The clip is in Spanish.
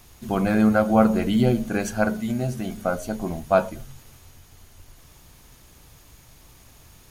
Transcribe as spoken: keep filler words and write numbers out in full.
Dispone de una guardería y tres jardines de infancia con un patio.